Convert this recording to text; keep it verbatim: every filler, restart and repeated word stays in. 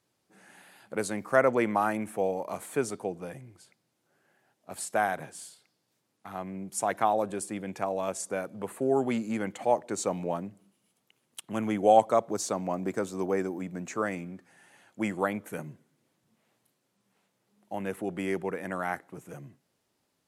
that is incredibly mindful of physical things, of status. Um, psychologists even tell us that before we even talk to someone, when we walk up with someone, because of the way that we've been trained, we rank them on if we'll be able to interact with them.